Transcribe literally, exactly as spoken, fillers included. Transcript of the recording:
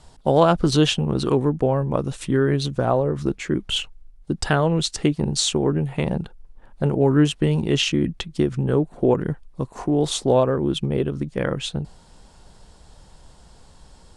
All opposition was overborne by the furious valor of the troops. The town was taken sword in hand, and orders being issued to give no quarter, a cruel slaughter was made of the garrison.